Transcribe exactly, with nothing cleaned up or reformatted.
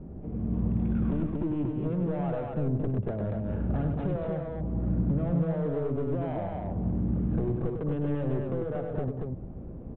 in water came to each other until no more were dissolved. So we put them in there, we put it up to